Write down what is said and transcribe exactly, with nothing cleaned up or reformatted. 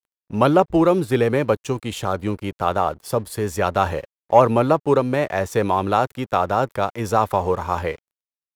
ملپّورم ضلع میں بچوں کی شادیوں کی تعداد سب سے زیادہ ہے اور ملپّورم میں ایسے معاملات کی تعداد کا اضافہ ہو رہا ہے۔